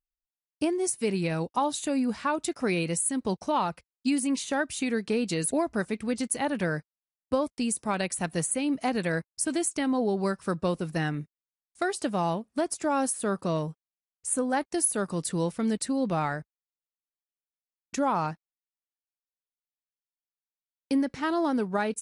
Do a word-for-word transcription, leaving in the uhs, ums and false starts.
In this video, I'll show you how to create a simple clock using Sharpshooter Gauges or Perfect Widgets Editor. Both these products have the same editor, so this demo will work for both of them. First of all, let's draw a circle. Select the Circle tool from the toolbar. Draw. In the panel on the right,